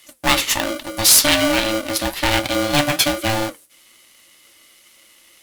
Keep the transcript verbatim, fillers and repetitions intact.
restaurant of the same name is located in Libertyville.